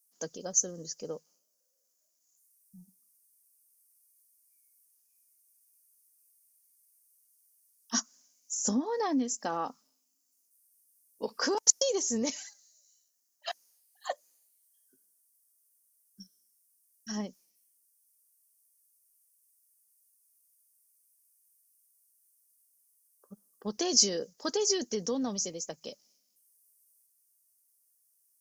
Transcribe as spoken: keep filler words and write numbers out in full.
た気がするんですけど。あ、そうなんですか。お、詳しいですね。はい。ポテジュ。ポテジュってどんなお店でしたっけ？